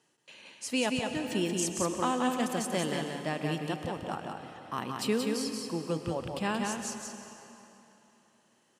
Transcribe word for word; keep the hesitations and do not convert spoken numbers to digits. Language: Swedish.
Sveapodden finns på de allra flesta ställen där du hittar poddar. iTunes, Google Podcasts,